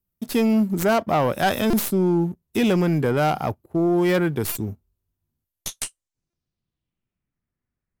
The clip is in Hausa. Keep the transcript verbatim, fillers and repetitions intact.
cikin zaɓa wa ‘ya'yansu ilimin da za a koyar da su.